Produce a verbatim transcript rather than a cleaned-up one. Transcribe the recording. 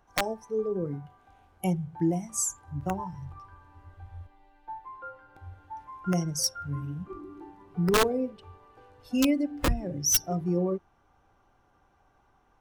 of the Lord and bless God. Let us pray. Lord, hear the prayers of your